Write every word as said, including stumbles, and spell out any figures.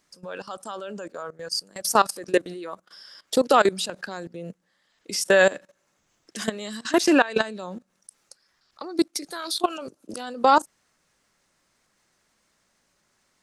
böyle hatalarını da görmüyorsun. Hepsi affedilebiliyor. Çok daha yumuşak kalbin. İşte hani her şey lay lay lom. Ama bittikten sonra yani bazı